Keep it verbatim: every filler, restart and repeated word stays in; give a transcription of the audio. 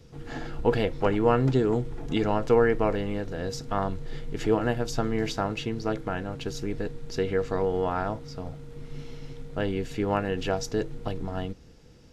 Okay, what you want to do, you don't have to worry about any of this. Um, if you want to have some of your sound streams like mine, I'll just leave it sit here for a little while. So, like, if you want to adjust it like mine.